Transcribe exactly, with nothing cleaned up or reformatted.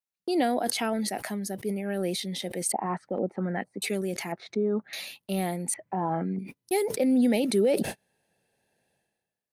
you know, a challenge that comes up in your relationship is to ask what would someone that's securely attached do. And, um, and, and you may do it.